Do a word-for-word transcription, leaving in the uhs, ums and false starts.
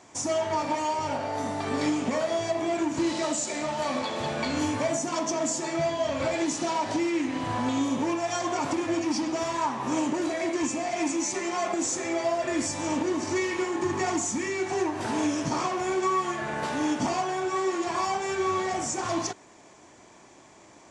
Agora, oh, glorifique ao Senhor, exalte ao Senhor, Ele está aqui, o leão da tribo de Judá, o Rei dos Reis, o Senhor dos Senhores, o Filho do Deus vivo. Aleluia, aleluia, aleluia, exalte.